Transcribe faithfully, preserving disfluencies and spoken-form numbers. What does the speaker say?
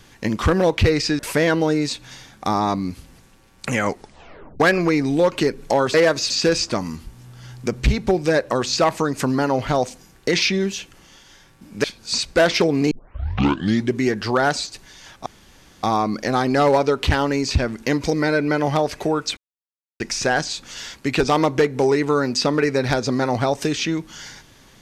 In criminal cases, families, um, you know, when we look at our A F system, the people that are suffering from mental health issues, the special needs need to be addressed. Um, and I know other counties have implemented mental health courts with success, because I'm a big believer in somebody that has a mental health issue.